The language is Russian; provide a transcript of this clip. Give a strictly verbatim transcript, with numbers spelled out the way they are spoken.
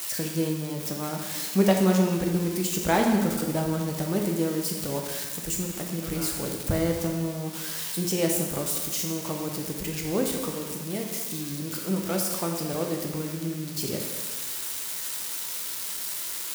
схождение этого. Мы так можем придумать тысячу праздников, когда можно там это делать и то, но почему-то так не происходит. Поэтому интересно просто, почему у кого-то это прижилось, у кого-то нет, и ну, просто какому-то народу это было, видимо, неинтересно.